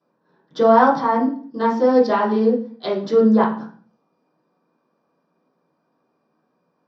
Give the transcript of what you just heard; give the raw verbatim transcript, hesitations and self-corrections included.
Joel Tan, Nasir Jalil and June Yap